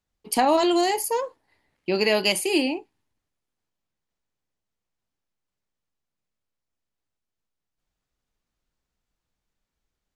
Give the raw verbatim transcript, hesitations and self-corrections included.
¿Escuchado algo de eso? Yo creo que sí.